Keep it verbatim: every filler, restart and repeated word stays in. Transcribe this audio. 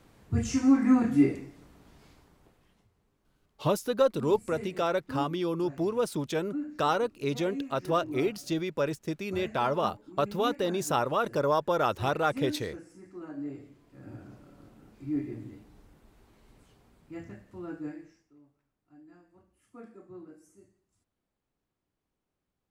Почему люди? હસ્તગત રોગપ્રતિકારક ખામીઓનું પૂર્વસૂચન કારક એજન્ટ અથવા એઇડ્સ જેવી પરિસ્થિતિને ટાળવા અથવા તેની સારવાર કરવા પર આધાર રાખે છે.